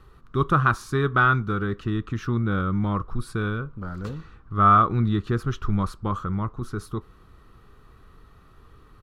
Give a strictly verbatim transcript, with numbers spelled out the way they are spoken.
دو تا هسته بند داره که یکیشون مارکوسه بله و اون یکی اسمش توماس باخه. مارکوس استوک